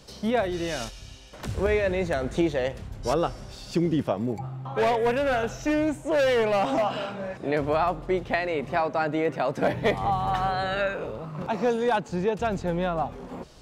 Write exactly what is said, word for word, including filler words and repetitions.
踢啊，一定。威哥，你想踢谁？完了，兄弟反目。我我真的心碎了。你不要逼 Kenny 跳断第一条腿。啊，艾克利亚直接站前面了。